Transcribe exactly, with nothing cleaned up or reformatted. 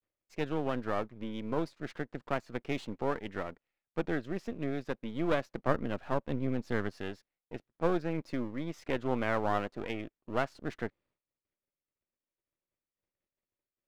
Schedule one drug, the most restrictive classification for a drug. But there's recent news that the U S Department of Health and Human Services is proposing to reschedule marijuana to a less restrictive